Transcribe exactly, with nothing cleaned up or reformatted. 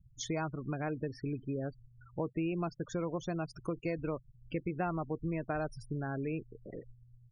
οι άνθρωποι μεγαλύτερης ηλικίας, ότι είμαστε, ξέρω εγώ, σε ένα αστικό κέντρο και πηδάμε από τη μία ταράτσα στην άλλη.